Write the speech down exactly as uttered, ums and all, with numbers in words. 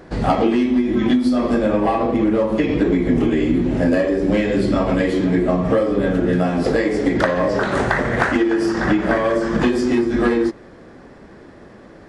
I believe we, we do something that a lot of people don't think that we can believe, and that is win this nomination to become President of the United States, because it is because this is the greatest